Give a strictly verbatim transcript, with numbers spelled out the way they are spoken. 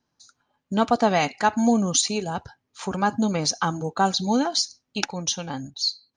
No pot haver cap monosíl·lab format només amb vocals mudes i consonants.